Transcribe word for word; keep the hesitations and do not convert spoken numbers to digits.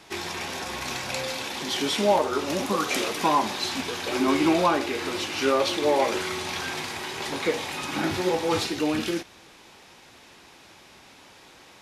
It's just water. It won't hurt you, I promise. I know you don't like it, but it's just water. Okay, time for little boys to go into it.